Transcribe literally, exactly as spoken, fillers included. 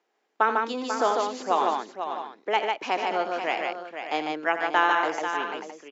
pumpkin sauce prawn, black pepper crab, and prata ice cream.